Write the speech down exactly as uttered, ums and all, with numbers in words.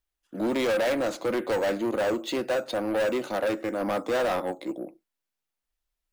Guri orain Azkorriko gailurra hautsi eta Txangoari jarraipena ematea dagokigu.